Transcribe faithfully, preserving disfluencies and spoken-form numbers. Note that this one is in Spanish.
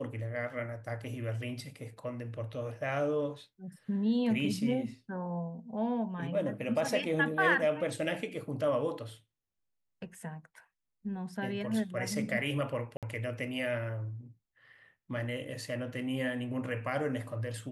porque le agarran ataques y berrinches que esconden por todos lados, Dios mío, ¿qué es crisis. eso? Oh Y my God, bueno, pero no pasa sabía que esta era un parte. personaje que juntaba votos. Exacto, no eh, sabía de por, por verdad. ese carisma, por, porque no tenía, mane- o sea, no tenía ningún reparo en esconder su